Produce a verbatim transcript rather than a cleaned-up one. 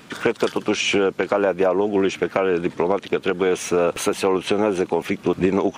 Cred că totuși pe calea dialogului și pe calea diplomatică trebuie să, să soluționeze conflictul din Ucraina.